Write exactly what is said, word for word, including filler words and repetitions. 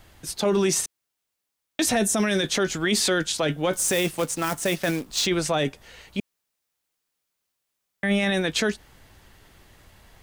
It's totally safe. I just had someone in the church research like what's safe, what's not safe, and she was like, you Marianne in the church